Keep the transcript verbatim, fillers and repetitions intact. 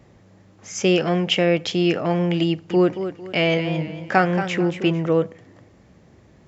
Seh Ong Charity, Ong Li Phut and Kang Choo Bin Road